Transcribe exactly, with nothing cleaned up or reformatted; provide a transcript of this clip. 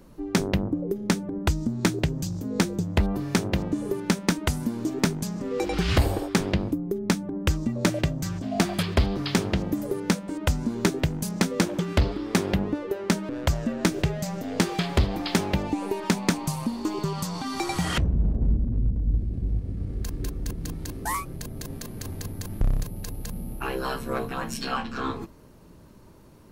I love robots dot com